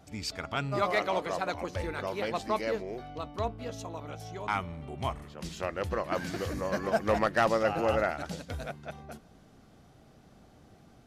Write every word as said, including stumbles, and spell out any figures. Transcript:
discrepant... Jo crec que el que s'ha de qüestionar aquí és la pròpia, la pròpia celebració... Amb humor. Això em sona, però no, no, no, no m'acaba de quadrar.